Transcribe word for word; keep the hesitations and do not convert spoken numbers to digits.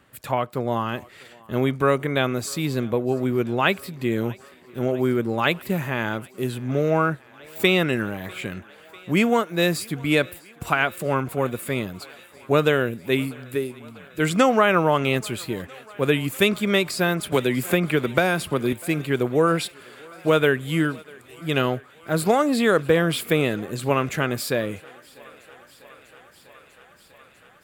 We've talked a lot, and we've broken down the season, but what we would like to do and what we would like to have is more fan interaction. We want this to be a platform for the fans. Whether they, they, there's no right or wrong answers here. Whether you think you make sense, whether you think you're the best, whether you think you're the worst, whether you're, you know, as long as you're a Bears fan is what I'm trying to say.